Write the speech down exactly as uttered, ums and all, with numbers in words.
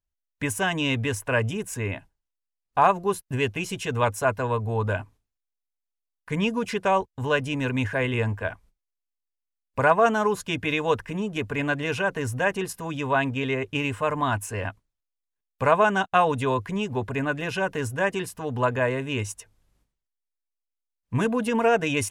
Писание без традиции. Август две тысячи двадцатого года. Книгу читал Владимир Михайленко. Права на русский перевод книги принадлежат издательству «Евангелие и реформация». Права на аудиокнигу принадлежат издательству «Благая весть». Мы будем рады, если